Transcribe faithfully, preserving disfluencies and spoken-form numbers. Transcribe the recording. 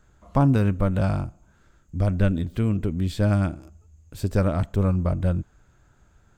pan daripada badan itu untuk bisa secara aturan badan